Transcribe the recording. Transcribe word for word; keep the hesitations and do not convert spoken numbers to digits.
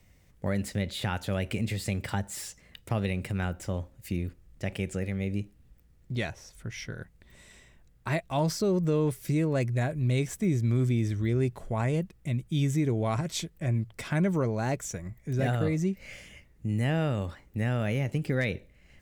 more intimate shots or like interesting cuts probably didn't come out till a few decades later, maybe. Yes, for sure. I also, though, feel like that makes these movies really quiet and easy to watch and kind of relaxing. Is that no. crazy? No, no. Yeah, I think you're right.